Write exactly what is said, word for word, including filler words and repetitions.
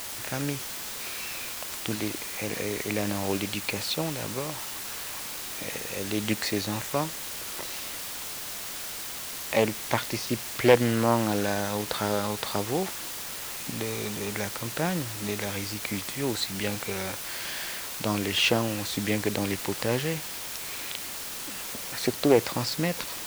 famille. Tous les, elle, elle a un rôle d'éducation d'abord. Elle éduque ses enfants. Elle participe pleinement à la, aux, tra, aux travaux de, de la campagne, de la riziculture, aussi bien que dans les champs, aussi bien que dans les potagers. Surtout les transmettre.